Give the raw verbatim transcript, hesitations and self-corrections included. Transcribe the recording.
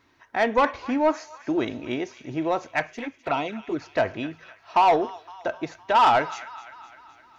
And what he was doing is he was actually trying to study how the starch